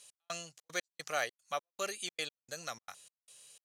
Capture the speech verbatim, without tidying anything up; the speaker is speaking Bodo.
आं भबेसनिफ्राय माबाफोर इमेल मोनदों नामा?